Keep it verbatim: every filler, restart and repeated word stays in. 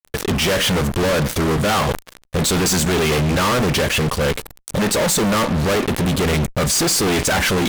ejection of blood through a valve. And so this is really a non-ejection click, and it's also not right at the beginning of systole, it's actually